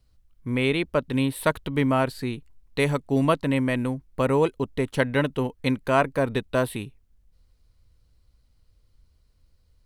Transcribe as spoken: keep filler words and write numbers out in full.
ਮੇਰੀ ਪਤਨੀ ਸਖਤ ਬੀਮਾਰ ਸੀ ਤੇ ਹਕੂਮਤ ਨੇ ਮੈਨੂੰ ਪਰੋਲ ਉਤੇ ਛੱਡਣ ਤੋਂ ਇਨਕਾਰ ਕਰ ਦਿੱਤਾ ਸੀ.